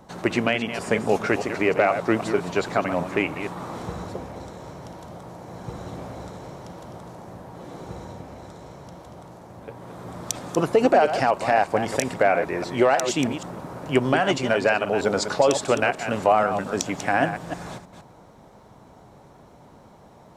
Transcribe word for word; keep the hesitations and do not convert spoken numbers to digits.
But you may need to think more critically about groups that are just coming on feed. Well, the thing about cow-calf, when you think about it, is you're actually you're managing those animals in as close to a natural environment as you can.